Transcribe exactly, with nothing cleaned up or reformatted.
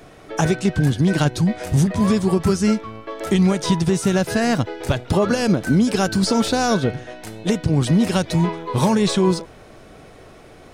Avec l'éponge Migratou, vous pouvez vous reposer. Une moitié de vaisselle à faire? Pas de problème, Migratou s'en charge. L'éponge Migratou rend les choses